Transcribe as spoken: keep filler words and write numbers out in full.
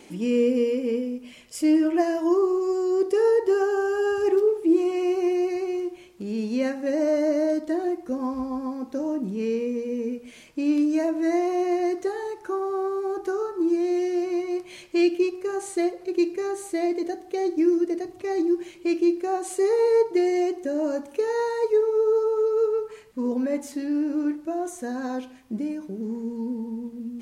Louviers, sur la route de Louviers, il y avait un cantonnier, il y avait un cantonnier, et qui cassait, et qui cassait des tas de cailloux, des tas de cailloux, et qui cassait des tas de cailloux, pour mettre sur le passage des roues.